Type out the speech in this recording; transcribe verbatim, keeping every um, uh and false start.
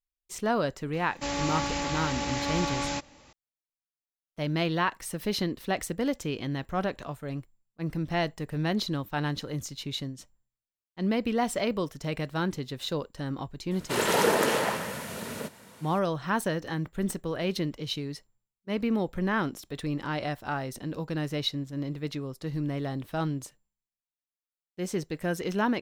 slower to react to market demand and changes. They may lack sufficient flexibility in their product offering when compared to conventional financial institutions, and may be less able to take advantage of short-term opportunities. Moral hazard and principal agent issues may be more pronounced between I F Is and organizations and individuals to whom they lend funds. This is because Islamic